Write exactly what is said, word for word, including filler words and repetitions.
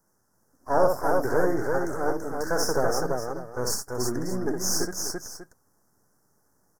Auch Andrei hat ein Interesse daran, dass Pauline mit Sid